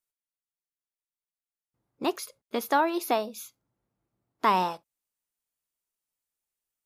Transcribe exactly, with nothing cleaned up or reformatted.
Next, the story says แตก